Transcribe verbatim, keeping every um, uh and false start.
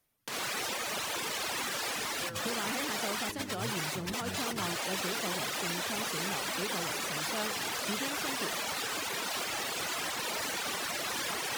佢話喺下晝發生咗嚴重開槍案，有幾個人中槍死亡，幾個人受傷，已經分別